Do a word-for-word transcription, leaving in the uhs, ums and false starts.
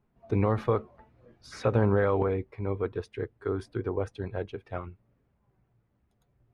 The Norfolk Southern Railway Kenova District goes through the western edge of town.